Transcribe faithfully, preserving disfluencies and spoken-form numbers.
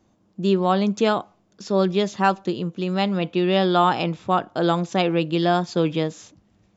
the volunteer soldiers helped to implement martial law and fought alongside regular soldiers